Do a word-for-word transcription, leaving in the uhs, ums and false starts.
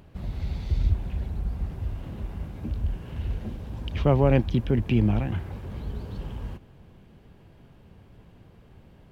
Il faut avoir un petit peu le pied marin.